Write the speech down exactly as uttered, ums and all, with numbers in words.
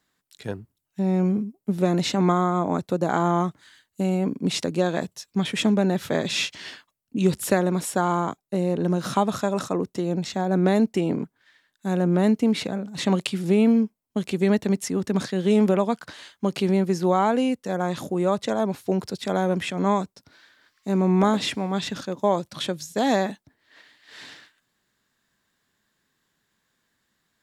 כן. והנשמה או התודעה משתגרת, משהו שם בנפש יוצא למסע, למרחב אחר לחלוטין, שהאלמנטים, האלמנטים של, שמרכיבים, מרכיבים את המציאות הם אחרים, ולא רק מרכיבים ויזואלית, אלא האיכויות שלהם, הפונקציות שלהם הם שונות, הן ממש ממש אחרות. עכשיו זה,